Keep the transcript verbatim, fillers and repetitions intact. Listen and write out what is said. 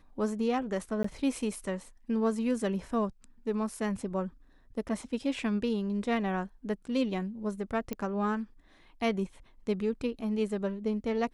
was the eldest of the three sisters and was usually thought the most sensible, the classification being in general that Lillian was the practical one, Edith the beauty and Isabel the intellectual